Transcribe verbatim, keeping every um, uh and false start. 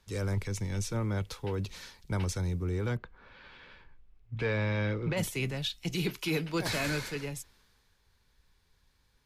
ellenkezni ezzel, mert hogy nem a zenéből élek, de... Beszédes egyébként, bocsánat, hogy ezt